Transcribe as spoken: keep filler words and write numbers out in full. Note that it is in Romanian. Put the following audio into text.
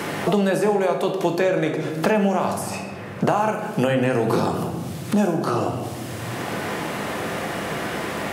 Dumnezeului Atotputernic, tremurați. Dar noi ne rugăm. Ne rugăm.